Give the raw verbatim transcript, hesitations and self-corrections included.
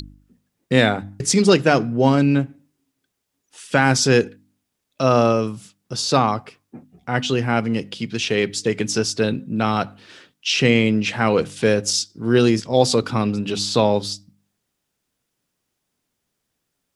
Yeah. It seems like that one facet of a sock, actually having it keep the shape, stay consistent, not change how it fits, really also comes and just solves